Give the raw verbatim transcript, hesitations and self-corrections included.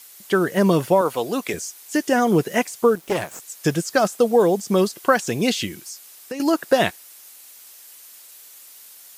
Doctor Emma Varvaloucas sit down with expert guests to discuss the world's most pressing issues. They look back